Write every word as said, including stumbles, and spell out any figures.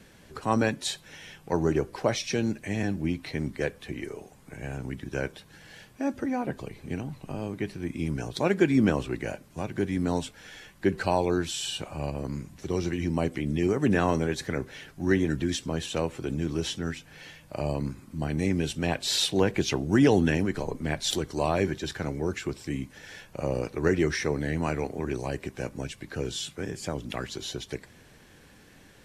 comment or radio question, and we can get to you. And we do that eh, periodically, you know. Uh, we get to the emails. A lot of good emails we got. A lot of good emails, good callers. Um, for those of you who might be new, every now and then it's going to reintroduce myself for the new listeners. Um, my name is Matt Slick. It's a real name. We call it Matt Slick Live. It just kind of works with the uh, the radio show name. I don't really like it that much because it sounds narcissistic.